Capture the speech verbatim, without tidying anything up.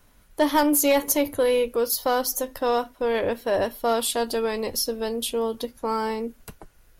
The Hanseatic League was forced to cooperate with it, foreshadowing its eventual decline.